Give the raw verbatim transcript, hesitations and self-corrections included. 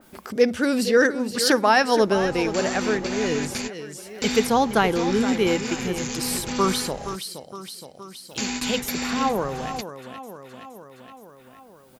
improves your survival ability, whatever it is. If it's all diluted because of dispersal, it takes the power away.